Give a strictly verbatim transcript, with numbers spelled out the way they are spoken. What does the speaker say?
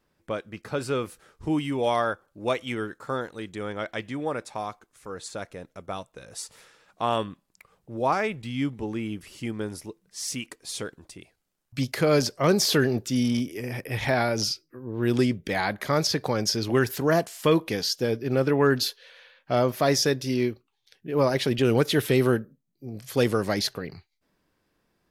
But because of who you are, what you're currently doing, I, I do want to talk for a second about this. Um, why do you believe humans seek certainty? Because uncertainty has really bad consequences. We're threat focused. In other words, uh, if I said to you, well, actually, Julian, what's your favorite flavor of ice cream?